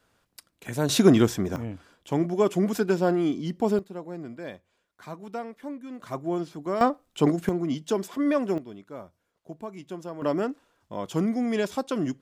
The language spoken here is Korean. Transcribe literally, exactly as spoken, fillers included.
계산식은 이렇습니다. 음. 정부가 종부세 대산이 이 퍼센트라고 했는데 가구당 평균 가구원 수가 전국 평균 이 점 삼 명 정도니까 곱하기 이 점 삼을 하면 어, 전 국민의 사 점 육